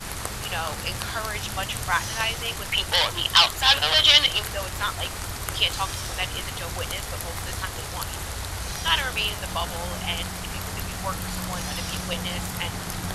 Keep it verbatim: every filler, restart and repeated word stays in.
you know, encourage much fraternizing with people on the outside of religion, even though it's not like you can't talk to someone that isn't a witness, but most of the time they want you to kind of remain in the bubble, and if you, if you work for someone that if you witness and